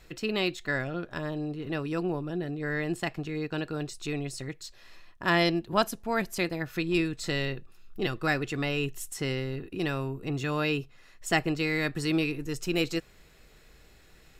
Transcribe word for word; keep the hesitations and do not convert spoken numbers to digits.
a teenage girl and, you know, young woman, and you're in second year, you're going to go into junior cert. And what supports are there for you to, you know, go out with your mates, to, you know, enjoy second year? I presume you, there's teenage